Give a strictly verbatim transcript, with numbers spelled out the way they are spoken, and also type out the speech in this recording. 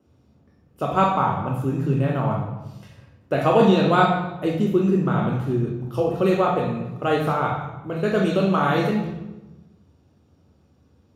สภาพป่ามันฟื้นคืนแน่นอนแต่เขาก็ยืนยันว่าไอ้ที่ฟื้นขึ้นมามันคือเขาเขาเรียกว่าเป็นไรซามันก็จะมีต้นไม้ซึ่ง